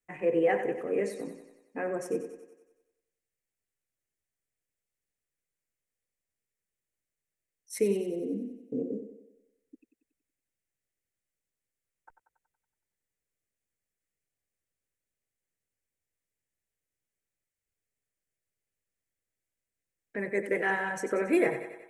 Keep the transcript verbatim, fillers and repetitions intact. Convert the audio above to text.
geriátrico y eso, algo así. Sí. ¿Pero qué, de la psicología?